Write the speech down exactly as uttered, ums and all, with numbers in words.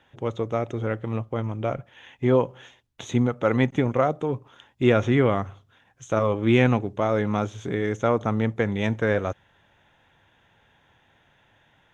puestos datos, ¿será que me los pueden mandar? Y yo, si me permite un rato, y así va. He estado bien ocupado y más, eh, he estado también pendiente de las